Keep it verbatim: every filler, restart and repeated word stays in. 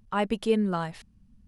I begin life.